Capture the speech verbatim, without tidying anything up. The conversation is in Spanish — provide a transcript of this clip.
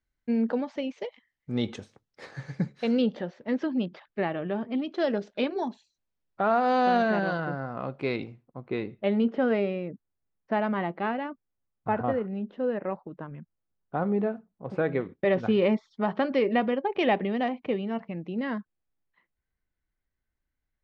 mm, ¿cómo se dice? Nichos. En nichos, en sus nichos, claro. Los, el nicho de los emos son, claro, sus- Ah, ok, ok. el nicho de Sara Malacara, parte del Ajá. nicho de Roju también. Ah, mira, o sea Eh, que Pero sí, la- es bastante. La verdad que la primera vez que vino a Argentina